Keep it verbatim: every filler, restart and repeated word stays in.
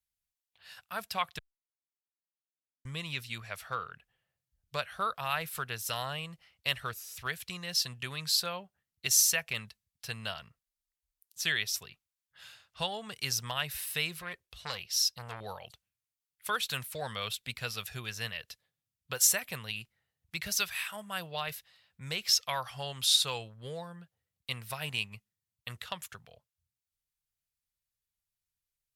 I've talked about many of you have heard, but her eye for design and her thriftiness in doing so is second to none. Seriously, home is my favorite place in the world. First and foremost because of who is in it, but secondly, because of how my wife makes our home so warm, inviting, and comfortable.